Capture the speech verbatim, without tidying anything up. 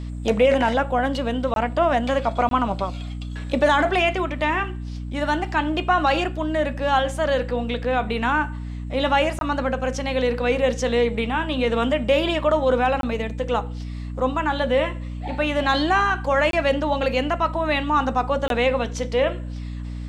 எப்படியே இது நல்லா குழஞ்சி வெந்து வரட்டும். வெந்ததுக்கப்புறமா நம்ம பார்ப்போம். இப்போ இதை அடுப்பில் ஏற்றி விட்டுட்டேன். இது வந்து கண்டிப்பாக வயிறு புண்ணு இருக்குது, அல்சர் இருக்குது உங்களுக்கு அப்படின்னா, இல்லை வயிறு சம்மந்தப்பட்ட பிரச்சனைகள் இருக்குது, வயிறு எரிச்சல் இப்படின்னா நீங்கள் இது வந்து டெய்லியே கூட ஒரு வேளை நம்ம இதை எடுத்துக்கலாம், ரொம்ப நல்லது. இப்போ இது நல்லா குழைய வெந்து உங்களுக்கு எந்த பக்குவம் வேணுமோ அந்த பக்குவத்தில் வேக வச்சுட்டு